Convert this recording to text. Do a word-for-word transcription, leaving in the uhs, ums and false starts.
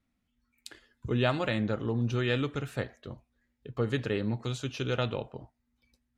Vogliamo renderlo un gioiello perfetto, e poi vedremo cosa succederà dopo.